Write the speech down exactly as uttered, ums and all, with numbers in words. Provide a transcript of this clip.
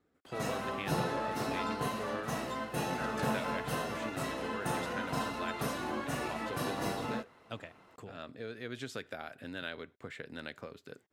pull on the handle of the manual door without actually pushing on the door. It just kind of unlatches and pops open a little bit. Okay, cool. Um, it, it was just like that, and then I would push it, and then I closed it.